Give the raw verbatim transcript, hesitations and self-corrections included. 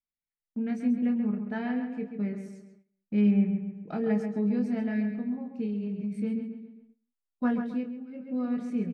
una simple mortal que pues eh, a- la escogió, o sea, la ven como que dicen, cualquier mujer pudo haber sido,